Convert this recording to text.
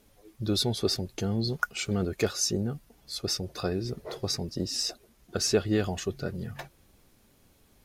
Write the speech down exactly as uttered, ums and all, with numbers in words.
deux cent soixante-quinze chemin de Carsines, soixante-treize, trois cent dix à Serrières-en-Chautagne